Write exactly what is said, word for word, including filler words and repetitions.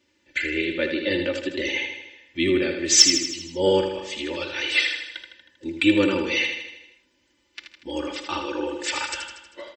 I pray by the end of the day, we would have received more of your life and given away more of our own, Father.